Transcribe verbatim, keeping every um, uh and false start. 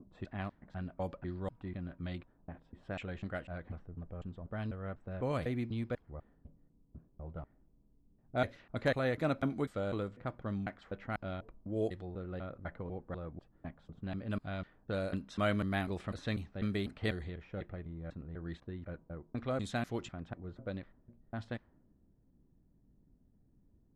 to out and Bob you Rob you can make that congratulations congratulations on the persons on brand of their boy baby new baby well, well done. Uh, okay, player gonna um, with full of cup from wax for track uh, walk able the later record brother excellent name in a uh, the moment mangle from singing they be here here show played the uh, recently recently uh, uh, and closing sound fortune fantastic was benefit fantastic.